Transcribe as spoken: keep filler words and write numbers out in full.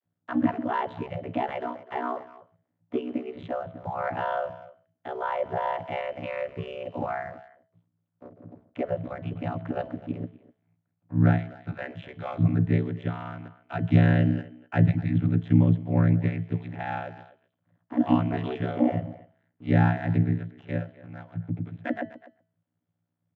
I'm kind of glad she did. Again, I don't, I don't think they need to show us more of Eliza and Aaron B. or give us more details because I'm confused. Right, so then she goes on the date with John. Again, I think these were the two most boring dates that we've had on this show. Yeah, I think they just kissed and that was